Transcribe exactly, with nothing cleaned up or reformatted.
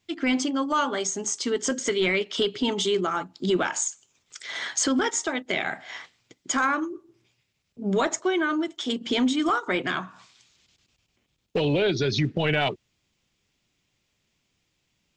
granting a law license to its subsidiary, K P M G Law U S. So let's start there. Tom, what's going on with K P M G Law right now? Well, Liz, as you point out,